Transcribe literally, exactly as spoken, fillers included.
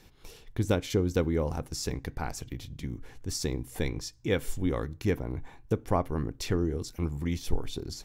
because that shows that we all have the same capacity to do the same things if we are given the proper materials and resources